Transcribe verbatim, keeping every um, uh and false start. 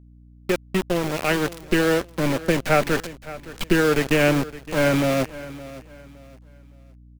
get people in the Irish spirit and the Saint Patrick spirit again, and uh,